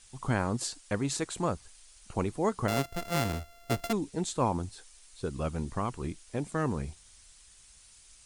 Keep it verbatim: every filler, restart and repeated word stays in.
crowns every six months. Twenty-four crowns per annum, with two installments, said Levin promptly and firmly.